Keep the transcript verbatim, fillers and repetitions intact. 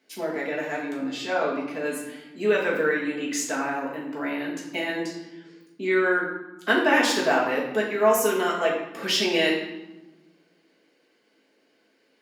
Mark, I got to have you on the show because you have a very unique style and brand, and you're unabashed about it, but you're also not like pushing it